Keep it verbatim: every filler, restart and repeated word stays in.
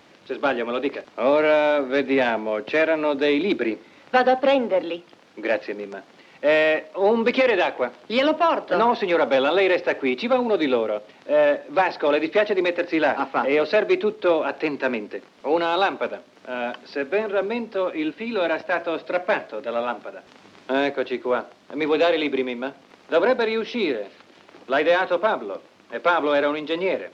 Se sbaglio me lo dica. Ora vediamo, c'erano dei libri. Vado a prenderli. Grazie, Mimma. Eh, un bicchiere d'acqua. Glielo porto? No, signora Bella, lei resta qui, ci va uno di loro. Eh, Vasco, le dispiace di mettersi là? Affatto. E osservi tutto attentamente. Una lampada. Eh, se ben rammento, il filo era stato strappato dalla lampada. Eccoci qua. Mi vuoi dare i libri, Mimma? Dovrebbe riuscire. L'ha ideato Pablo. E Pablo era un ingegnere.